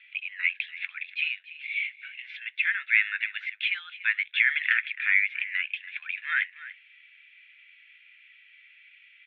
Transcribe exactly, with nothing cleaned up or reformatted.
In nineteen forty-two, Putin's maternal grandmother was killed by the German occupiers in nineteen forty-one.